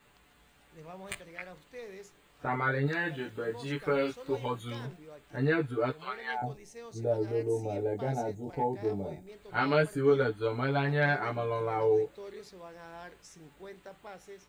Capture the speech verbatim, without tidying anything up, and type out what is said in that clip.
les vamos a entregar a ustedes. Samalenya Judge first to Hozu, and you do at La Loma, La Gana do Hodoma. I'm a civil at Zomalanya, Amalolao. Se van a dar cincuenta pases